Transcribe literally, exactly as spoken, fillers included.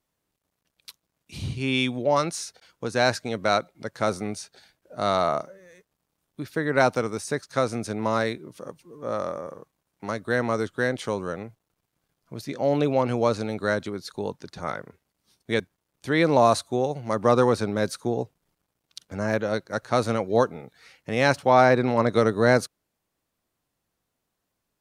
he once was asking about the cousins. Uh, we figured out that of the six cousins in my uh, my grandmother's grandchildren, I was the only one who wasn't in graduate school at the time. We had three in law school. My brother was in med school, and I had a, a cousin at Wharton. And he asked why I didn't want to go to grad school.